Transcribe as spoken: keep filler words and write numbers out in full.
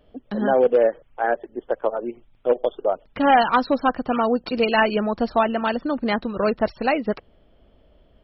እና ወደ ሀያ ስድስት አካባቢ ሰው ቆስሏል። ከአሶሳ ከተማ ውጪ ሌላ የሞተ ሰው አለ ማለት ነው? ምክንያቱም ሮይተርስ ላይ